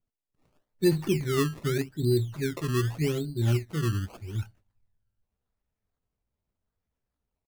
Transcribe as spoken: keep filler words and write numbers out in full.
Este proyecto es una estrella comercial de alta velocidad.